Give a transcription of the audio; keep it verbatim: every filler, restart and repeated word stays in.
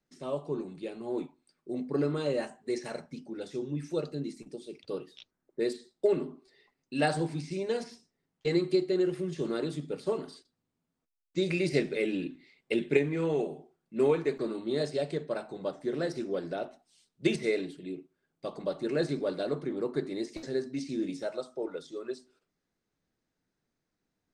el Estado colombiano hoy, un problema de desarticulación muy fuerte en distintos sectores. Entonces, uno, las oficinas tienen que tener funcionarios y personas. Stiglitz, el, el, el premio Nobel de Economía, decía que para combatir la desigualdad, dice él en su libro, para combatir la desigualdad lo primero que tienes que hacer es visibilizar las poblaciones